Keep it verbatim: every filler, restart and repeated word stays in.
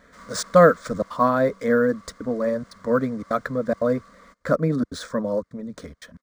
The start for the high, arid tablelands bordering the Yakima Valley cut me loose from all communication.